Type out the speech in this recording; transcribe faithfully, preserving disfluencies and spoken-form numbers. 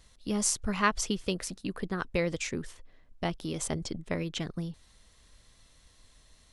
Yes, perhaps he thinks you could not bear the truth, Becky assented very gently.